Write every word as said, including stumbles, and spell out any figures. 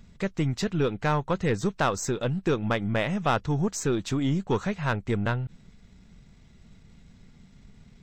Marketing chất lượng cao có thể giúp tạo sự ấn tượng mạnh mẽ và thu hút sự chú ý của khách hàng tiềm năng.